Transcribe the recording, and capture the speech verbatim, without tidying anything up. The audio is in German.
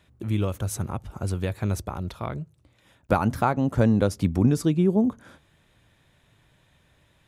Wie läuft das dann ab? Also wer kann das beantragen? Beantragen können das die Bundesregierung.